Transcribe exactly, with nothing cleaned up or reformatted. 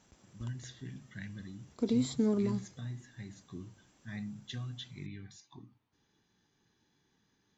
Burnsfield Primary, Could you use Kings normal? Gillespie High School, and George Heriot School.